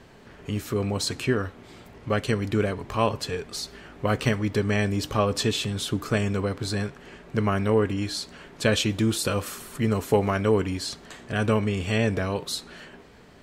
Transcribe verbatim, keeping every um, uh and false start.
and you feel more secure. Why can't we do that with politics? Why can't we demand these politicians who claim to represent the minorities to actually do stuff, you know, for minorities? And I don't mean handouts.